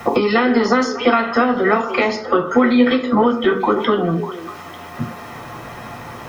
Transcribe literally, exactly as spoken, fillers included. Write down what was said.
est l'un des inspirateurs de l'orchestre Polyrythmos de Cotonou.